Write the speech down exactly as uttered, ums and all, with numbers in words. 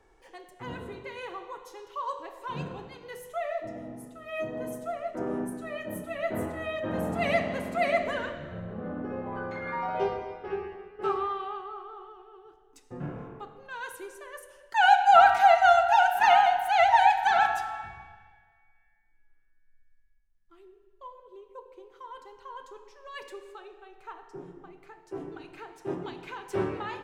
And every day I watch and hope I find one in the street. Street, the street, street, street, street, the street, the street, the... But, but Mercy says, come back, hello, don't say it, say like that. I'm only looking hard and hard to try to find my cat, my cat, my cat, my cat, my